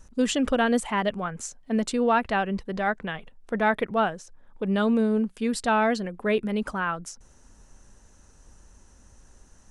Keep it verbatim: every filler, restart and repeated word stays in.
Lucien put on his hat at once, and the two walked out into the dark night, for dark it was, with no moon, few stars, and a great many clouds.